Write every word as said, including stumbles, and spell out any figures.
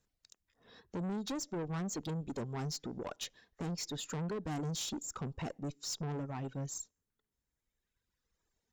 The majors will once again be the ones to watch, thanks to stronger balance sheets compared with smaller rivals.